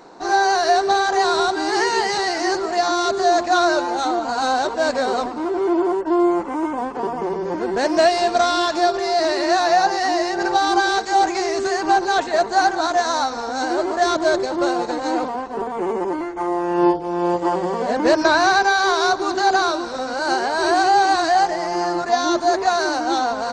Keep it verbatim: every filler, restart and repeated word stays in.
ማርያም ዙሪያ ተከበበ በነ ይምራ ገብርኤል ምንባራ ጊዮርጊስ በላሽ የተር ማርያም ዙሪያ ተከበበ በናና ጉተራም